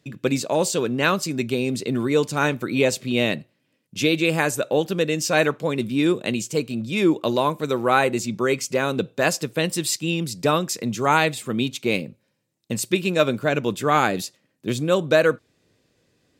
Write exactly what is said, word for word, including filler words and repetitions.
but he's also announcing the games in real time for E S P N. J J has the ultimate insider point of view, and he's taking you along for the ride as he breaks down the best defensive schemes, dunks, and drives from each game. And speaking of incredible drives, there's no better